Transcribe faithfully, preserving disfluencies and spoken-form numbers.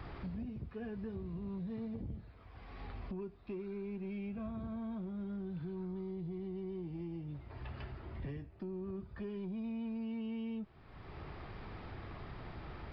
बेकदम है वो तेरी राह में है तू कहीं